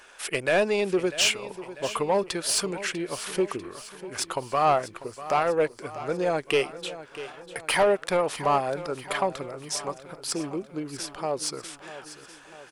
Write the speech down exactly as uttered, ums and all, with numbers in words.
In any individual, locomotive symmetry of figure is combined with direct and linear gait, a character of mind and countenance not absolutely repulsive,